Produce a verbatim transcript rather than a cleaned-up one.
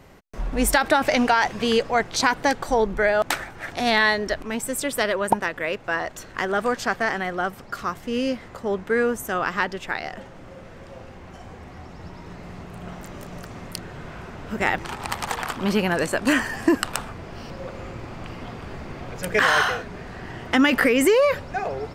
We stopped off and got the horchata cold brew. And my sister said it wasn't that great, but I love horchata and I love coffee cold brew, so I had to try it. Okay, let me take another sip. It's okay to like it. Am I crazy? No.